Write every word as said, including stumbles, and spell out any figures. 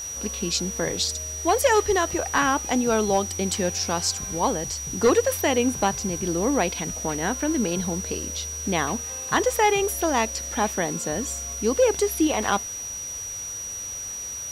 application first. Once you open up your app and you are logged into your Trust wallet, go to the Settings button in the lower right hand corner from the main home page. Now, under Settings, select Preferences. You'll be able to see an up